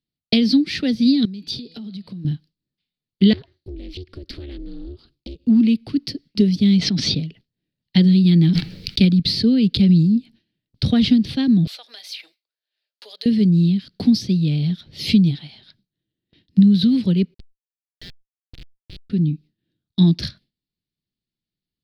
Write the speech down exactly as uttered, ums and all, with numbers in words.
Elles ont choisi un métier hors du commun. Là où la vie côtoie la mort et où l'écoute devient essentielle. Adriana, Calypso et Camille, trois jeunes femmes en formation pour devenir conseillères funéraires, nous ouvrent les connus entre